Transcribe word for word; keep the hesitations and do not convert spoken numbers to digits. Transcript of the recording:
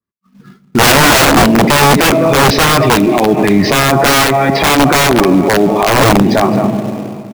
你話唔記得去沙田牛皮沙街參加緩步跑運站